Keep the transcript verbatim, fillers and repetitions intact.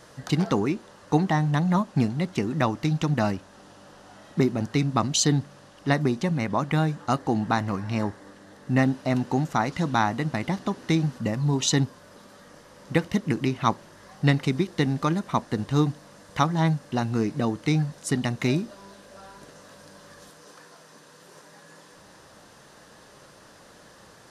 chín tuổi, cũng đang nắn nót những nét chữ đầu tiên trong đời. Bị bệnh tim bẩm sinh, lại bị cha mẹ bỏ rơi ở cùng bà nội nghèo, nên em cũng phải theo bà đến bãi rác Tóc Tiên để mưu sinh. Rất thích được đi học, nên khi biết tin có lớp học tình thương, Thảo Lan là người đầu tiên xin đăng ký.